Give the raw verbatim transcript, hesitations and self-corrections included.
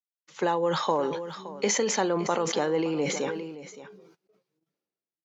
Flower Hall es el salón parroquial de la iglesia.